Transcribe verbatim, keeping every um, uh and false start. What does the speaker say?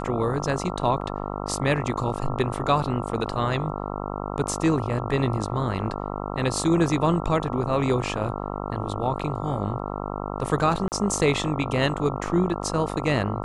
Afterwards, as he talked, Smerdjakov had been forgotten for the time, but still he had been in his mind, and as soon as Ivan parted with Alyosha and was walking home, the forgotten sensation began to obtrude itself again